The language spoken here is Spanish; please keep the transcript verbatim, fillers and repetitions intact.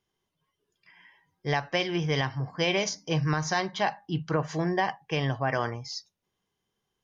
La pelvis de las mujeres es más ancha y profunda que en los varones.